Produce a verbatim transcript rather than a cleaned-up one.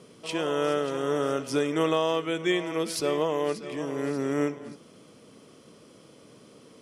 کرد، زین العابدین رو سوار کرد.